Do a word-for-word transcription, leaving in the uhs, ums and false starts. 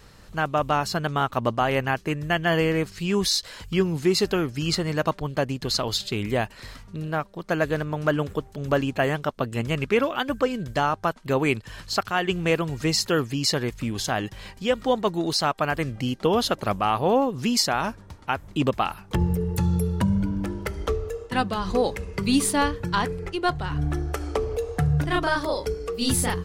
Nababasa ng mga kababayan natin na nare-refuse yung visitor visa nila papunta dito sa Australia. Naku, talaga namang malungkot pong balita yan kapag ganyan. Pero ano ba yung dapat gawin sakaling merong visitor visa refusal? Yan po ang pag-uusapan natin dito sa trabaho, visa at iba pa. Trabaho, visa at iba pa. Trabaho, visa